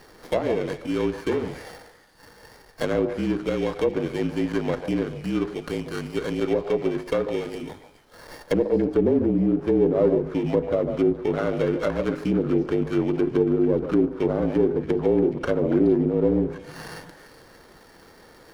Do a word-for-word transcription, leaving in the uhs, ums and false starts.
fire like we always say. And I would see this guy walk up, and his name's Adrian Martinez, beautiful painter, and he would walk up with his charcoal, and, he, and, and it's amazing you would say an artist who must have graceful hands. I, I haven't seen a great painter with it that really has graceful hands yet, but they hold it kind of weird, you know what I mean?